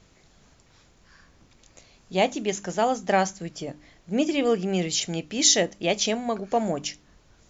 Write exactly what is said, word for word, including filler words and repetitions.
я тебе сказала здравствуйте, дмитрий владимирович мне пишет я чем могу помочь